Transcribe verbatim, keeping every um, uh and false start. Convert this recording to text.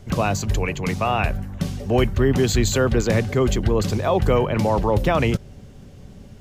class of twenty twenty-five. Boyd previously served as a head coach at Williston Elko and Marlboro County,